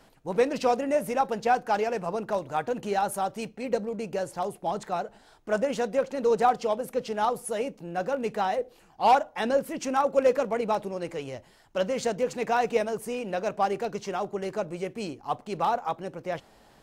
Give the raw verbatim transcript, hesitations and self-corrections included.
भूपेंद्र चौधरी ने जिला पंचायत कार्यालय भवन का उद्घाटन किया। साथ ही पीडब्ल्यूडी गेस्ट हाउस पहुंचकर प्रदेश अध्यक्ष ने दो हज़ार चौबीस के चुनाव सहित नगर निकाय और एमएलसी चुनाव को लेकर बड़ी बात उन्होंने कही है। प्रदेश अध्यक्ष ने कहा है कि एमएलसी नगर पालिका के चुनाव को लेकर बीजेपी अब की बार अपने प्रत्याशी